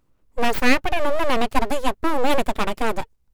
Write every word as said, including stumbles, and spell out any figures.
நான் சாப்பிடணும்னு நினைக்கிறது எப்பவுமே எனக்கு கிடைக்காது.